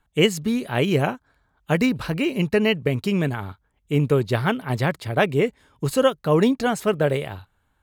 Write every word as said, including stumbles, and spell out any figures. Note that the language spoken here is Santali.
ᱮᱥ ᱵᱤ ᱟᱭᱼᱟᱜ ᱟᱹᱰᱤ ᱵᱷᱟᱜᱮ ᱤᱱᱴᱟᱨᱱᱮᱴ ᱵᱮᱝᱠᱤᱝ ᱢᱮᱱᱟᱜᱼᱟ ᱾ ᱤᱧ ᱫᱚ ᱡᱟᱦᱟᱱ ᱟᱡᱷᱟᱴ ᱪᱷᱟᱰᱟ ᱜᱮ ᱩᱥᱟᱹᱨᱟ ᱠᱟᱹᱣᱰᱤᱧ ᱴᱨᱟᱱᱥᱯᱷᱟᱨ ᱫᱟᱲᱮᱭᱟᱜᱼᱟ ᱾